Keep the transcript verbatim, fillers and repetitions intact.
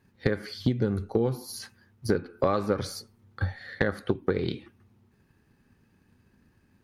have hidden costs that others have to pay.